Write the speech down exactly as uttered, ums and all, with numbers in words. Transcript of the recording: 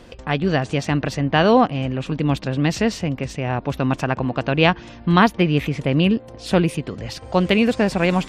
Ayudas ya se han presentado en los últimos tres meses en que se ha puesto en marcha la convocatoria, más de diecisiete mil solicitudes. Contenidos que desarrollamos